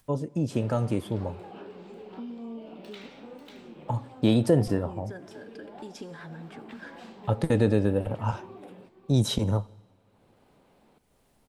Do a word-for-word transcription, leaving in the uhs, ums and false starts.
都是疫情刚结束吗？嗯，哦，也一阵子了哈。一阵子了，对，疫情还蛮久的。啊，对对对对对啊，疫情啊，